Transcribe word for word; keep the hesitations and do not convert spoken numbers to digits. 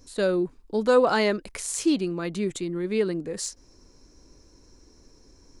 So, although I am exceeding my duty in revealing this,